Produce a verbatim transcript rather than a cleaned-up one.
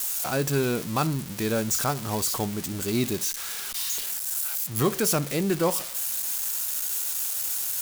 alte Mann, der da ins Krankenhaus kommt, mit ihm redet, wirkt es am Ende doch